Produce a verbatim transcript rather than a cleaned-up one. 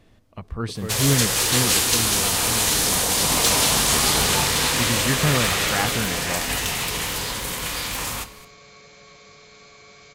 a person to an extent. Because you're kind of like trapping yourself.